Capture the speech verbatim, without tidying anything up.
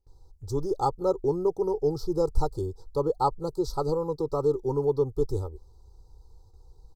যদি আপনার অন্য কোনো অংশীদার থাকে তবে আপনাকে সাধারণত তাদের অনুমোদন পেতে হবে।